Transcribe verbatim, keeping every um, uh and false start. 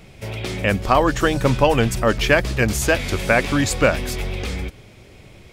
And powertrain components are checked and set to factory specs.